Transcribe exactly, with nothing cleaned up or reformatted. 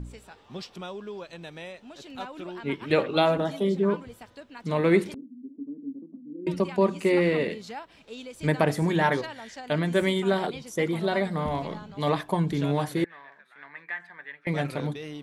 Y yo, la verdad es que yo no lo he visto. Visto porque me pareció muy largo. Realmente a mí las series largas no, no las continúo así. Si no me engancha, me tienen que enganchar mucho.